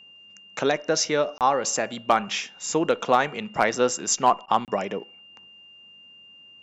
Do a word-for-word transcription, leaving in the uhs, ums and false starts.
Collectors here are a savvy bunch, so the climb in prices is not unbridled.